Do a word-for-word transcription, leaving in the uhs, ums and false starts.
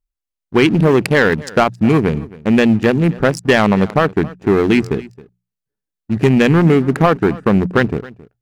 Wait until the carriage stops moving and then gently press down on the cartridge to release it. You can then remove the cartridge from the printer.